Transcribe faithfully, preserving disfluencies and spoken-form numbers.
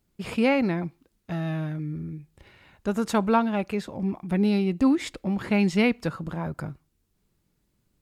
hygiëne, um, dat het zo belangrijk is om wanneer je doucht, om geen zeep te gebruiken.